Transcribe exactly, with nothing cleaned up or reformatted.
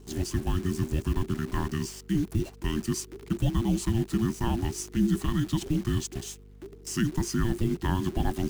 Você vai desenvolver habilidades importantes que poderão ser utilizadas em diferentes contextos. Sinta-se à vontade para avançar.